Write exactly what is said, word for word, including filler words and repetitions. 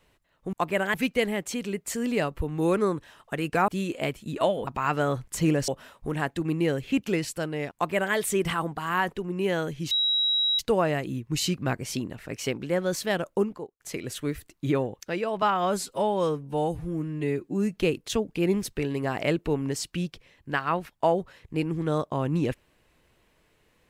Og generelt fik den her titel lidt tidligere på måneden, og det gør de, at i år har bare været Taylor Swift. Hun har domineret hitlisterne, og generelt set har hun bare domineret historier i musikmagasiner for eksempel. Det har været svært at undgå Taylor Swift i år. Og i år var også året, hvor hun øh, udgav to genindspilninger af albumene Speak Now og nitten niogfirs.